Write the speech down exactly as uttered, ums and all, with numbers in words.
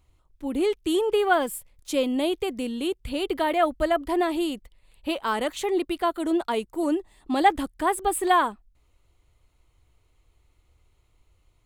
पुढील तीन दिवस चेन्नई ते दिल्ली थेट गाड्या उपलब्ध नाहीत हे आरक्षण लिपिकाकडून ऐकून मला धक्काच बसला.